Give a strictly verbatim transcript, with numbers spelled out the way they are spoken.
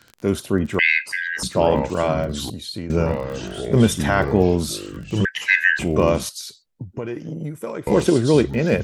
those three drives, installed drives. You see the the missed tackles, the busts, but it, you felt like Forsythe was really in it